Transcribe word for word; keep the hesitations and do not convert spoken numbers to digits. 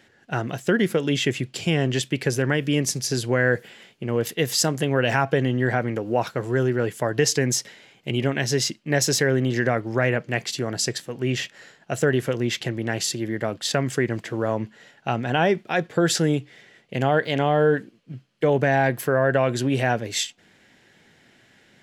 um, a thirty foot leash if you can, just because there might be instances where, you know, if, if something were to happen and you're having to walk a really, really far distance and you don't necess- necessarily need your dog right up next to you on a six foot leash, a thirty foot leash can be nice to give your dog some freedom to roam. Um, and I, I personally, in our, in our go bag for our dogs, we have a,